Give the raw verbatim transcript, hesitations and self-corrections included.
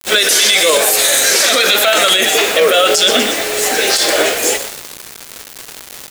Played mini golf with the family in Belgium.